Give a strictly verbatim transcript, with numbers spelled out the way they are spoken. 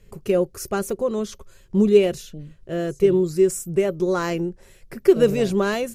que é o que se passa connosco. Mulheres, sim, uh, sim. temos esse deadline que cada é vez mais